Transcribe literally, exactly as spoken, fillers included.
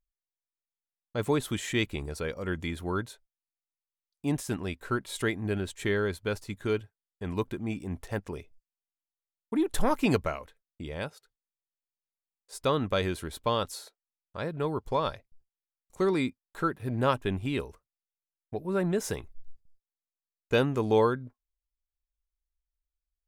My voice was shaking as I uttered these words. Instantly, Kurt straightened in his chair as best he could and looked at me intently. "What are you talking about?" he asked. Stunned by his response, I had no reply. Clearly, Kurt had not been healed. What was I missing? Then the Lord